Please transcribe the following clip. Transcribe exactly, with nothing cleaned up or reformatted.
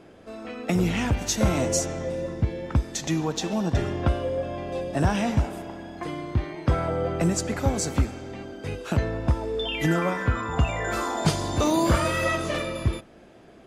And you have the chance to do what you want to do. And I have. And it's because of you. You know why?